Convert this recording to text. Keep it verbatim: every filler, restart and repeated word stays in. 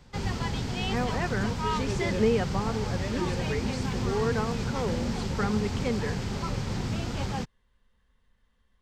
However, she sent me a bottle of goose grease to ward off colds from the kinder.